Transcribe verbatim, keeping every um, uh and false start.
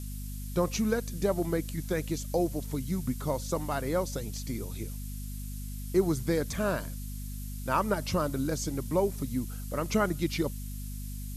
Don't you let the devil make you think it's over for you because somebody else ain't still here. It was their time. Now, I'm not trying to lessen the blow for you, but I'm trying to get you a